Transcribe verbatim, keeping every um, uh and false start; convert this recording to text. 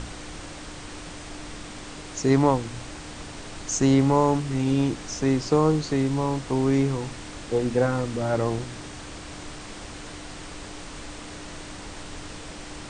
Simón, Simón, mi, sí soy Simón, tu hijo, el gran varón.